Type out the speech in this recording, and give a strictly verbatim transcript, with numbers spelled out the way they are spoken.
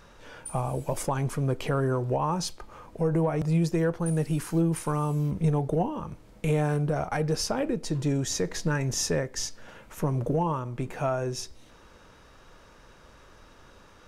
uh, while flying from the carrier WASP, or do I use the airplane that he flew from, you know, Guam? And uh, I decided to do six nine six from Guam because